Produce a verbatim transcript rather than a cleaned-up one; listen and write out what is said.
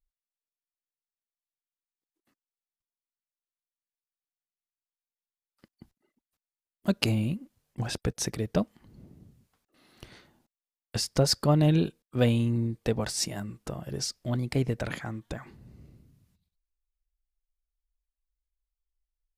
Ok, huésped secreto. Estás con el veinte por ciento. Eres única y detergente.